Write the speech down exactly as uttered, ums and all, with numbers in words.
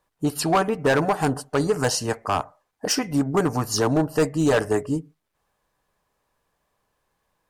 Yettwali Dda Muḥend Ṭṭeyyeb ad as-yeqqar: Acu i d-yewwin bu tzammumt-agi ar dagi?